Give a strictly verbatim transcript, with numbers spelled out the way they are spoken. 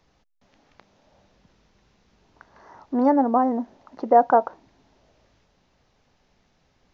у меня нормально у тебя как